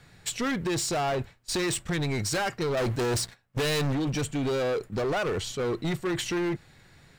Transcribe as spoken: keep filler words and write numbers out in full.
extrude this side, say it's printing exactly like this, then you'll just do the, the letters. So E for extrude,